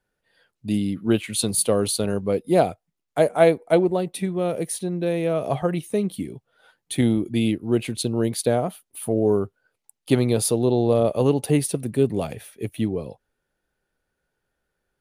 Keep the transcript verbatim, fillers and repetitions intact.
the Richardson Stars Center. But yeah, I, I, I would like to uh, extend a, a hearty thank you to the Richardson rink staff for giving us a little uh, a little taste of the good life, if you will.